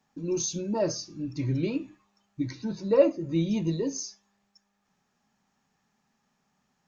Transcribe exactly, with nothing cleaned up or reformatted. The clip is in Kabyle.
n usemmas n tgemmi deg tutlayt d yidles